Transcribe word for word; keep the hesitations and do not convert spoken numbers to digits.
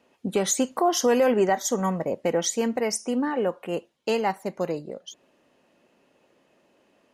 Yoshiko suele olvidar su nombre, pero siempre estima lo que el hace por ellos.